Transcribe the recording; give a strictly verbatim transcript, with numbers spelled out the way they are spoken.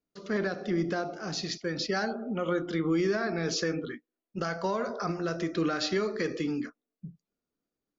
Pot fer activitat assistencial no retribuïda en el centre, d'acord amb la titulació que tinga.